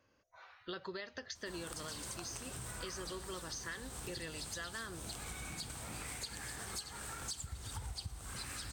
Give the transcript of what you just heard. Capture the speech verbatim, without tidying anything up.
La coberta exterior de l'edifici és a doble vessant i realitzada amb